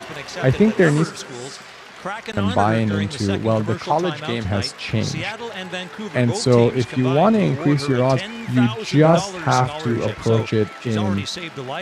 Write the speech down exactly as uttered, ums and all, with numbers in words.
I think there needs and buying into, well, the college game has changed. And so if you want to increase your odds, you just have to approach it in